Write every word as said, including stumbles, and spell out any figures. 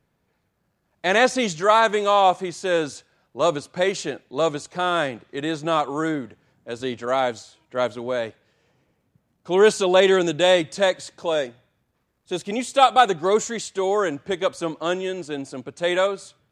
And as he's driving off, he says, love is patient, love is kind, it is not rude, as he drives, drives away. Clarissa later in the day texts Clay, says, can you stop by the grocery store and pick up some onions and some potatoes?